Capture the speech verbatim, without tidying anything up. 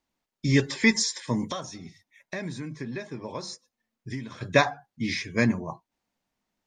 yeṭṭef-it s tfenṭazit amzun tella tebɣest di lexdeɛ yecban wa.